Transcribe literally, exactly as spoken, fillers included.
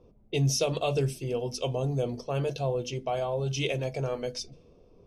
In some other fields, among them climatology, biology and economics.